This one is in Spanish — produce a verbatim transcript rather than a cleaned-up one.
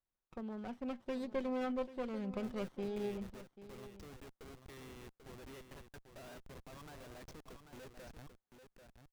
como máxima estrellita eliminando el cielo, lo encuentro así. Yo creo que podría formar una galaxia completa, ¿no?